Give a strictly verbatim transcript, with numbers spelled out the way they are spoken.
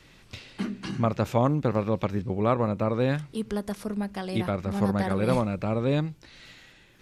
Marta Font, per part del Partit Popular, bona tarda. I Plataforma Calera, I Plataforma bona tarda. Calera, bona tarda.